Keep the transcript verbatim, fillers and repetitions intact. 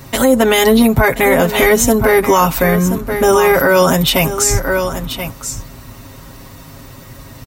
Currently the managing partner of Harrisonburg law firm Miller, Earl and Shanks.